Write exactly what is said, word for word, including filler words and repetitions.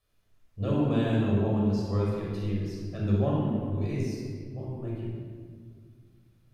No man or woman is worth your tears, and the one who is won't make you.